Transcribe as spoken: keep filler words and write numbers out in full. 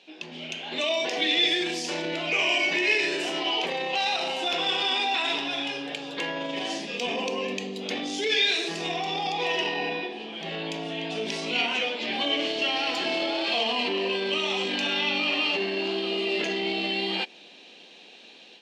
No peace, no peace, outside. It's Lord, sweet song, just like a good time all my life.